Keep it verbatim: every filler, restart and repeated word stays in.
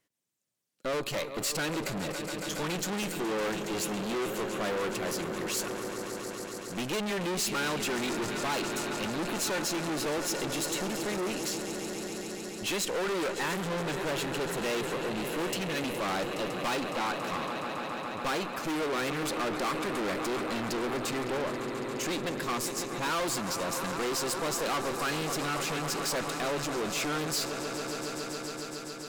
Okay, it's time to commit. twenty twenty-four is the year for prioritizing yourself. Begin your new smile journey with Byte, and you can start seeing results in just two to three weeks. Just order your at-home impression kit today for only fourteen ninety-five at Byte dot com. Byte clear aligners are doctor-directed and delivered to your door. Treatment costs thousands less than braces, plus they offer financing options, accept eligible insurance.